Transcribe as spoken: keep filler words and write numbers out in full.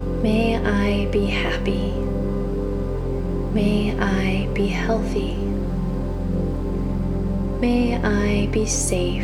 May I be happy. May I be healthy. May I be safe.